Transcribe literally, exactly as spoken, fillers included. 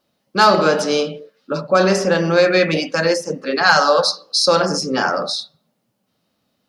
Nobody, los cuales eran nueve militares entrenados, son asesinados.